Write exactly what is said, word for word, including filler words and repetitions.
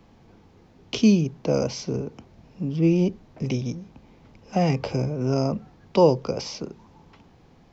Kids really like the dogs.